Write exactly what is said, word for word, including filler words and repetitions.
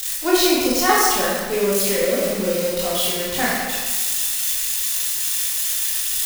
Wishing to test her, he withdrew and waited till she returned.